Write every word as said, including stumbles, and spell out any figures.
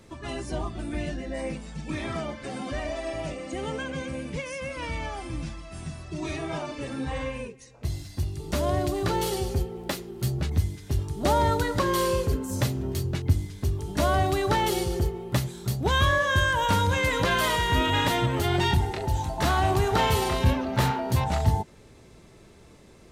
It's open really late. We're open late till eleven p m We're open late. Why are we waiting? Why are we waiting? Why are we waiting? Why are we waiting? Why are we waiting?